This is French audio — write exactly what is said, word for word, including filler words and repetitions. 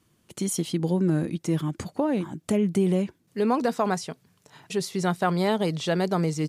ces fibromes utérins. Pourquoi un tel délai ? Le manque d'information. Je suis infirmière et jamais dans mes